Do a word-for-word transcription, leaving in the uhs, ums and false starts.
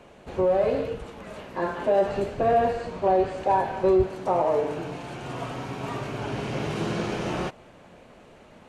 Three and thirty-first place back, move five.